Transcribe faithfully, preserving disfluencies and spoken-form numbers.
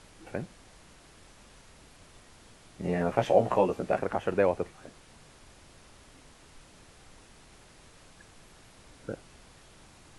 فاهم؟ يعني ما فيهاش عمق خالص، انت اخرك عشر دقايق وهتطلع يعني.